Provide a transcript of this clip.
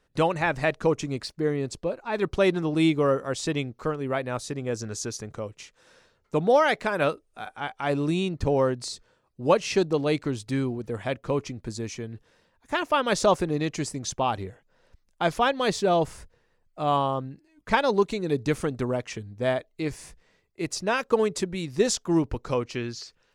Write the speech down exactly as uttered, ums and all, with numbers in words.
don't have head coaching experience, but either played in the league or are sitting currently right now sitting as an assistant coach. The more I kind of I, I lean towards what should the Lakers do with their head coaching position, I kind of find myself in an interesting spot here. I find myself um, kind of looking in a different direction, that if it's not going to be this group of coaches,